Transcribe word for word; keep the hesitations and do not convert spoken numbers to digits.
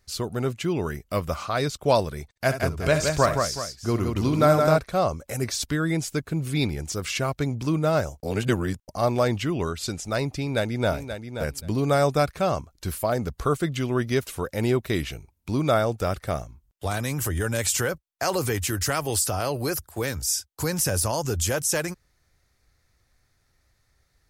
Assortment of jewelry of the highest quality at, at the, the best, best price. price. Go to, Go to Blue Nile dot com and experience the convenience of shopping Blue Nile. Only online jeweler since nineteen ninety-nine. That's Blue Nile dot com to find the perfect jewelry gift for any occasion. Blue Nile dot com. Planning for your next trip? Elevate your travel style with Quince. Quince has all the jet-setting